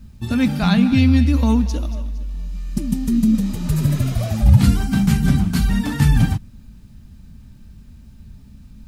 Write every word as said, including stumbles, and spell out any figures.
तमे काईकि एमिति होउछ